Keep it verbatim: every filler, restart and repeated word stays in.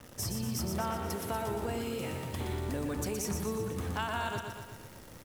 Seasons not too far away. No more tasting food. I had a